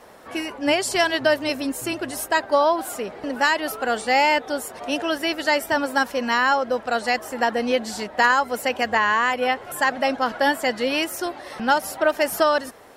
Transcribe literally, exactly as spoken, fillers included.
Que neste ano de dois mil e vinte e cinco destacou-se em vários projetos, inclusive já estamos na final do projeto Cidadania Digital, você que é da área, sabe da importância disso. Nossos professores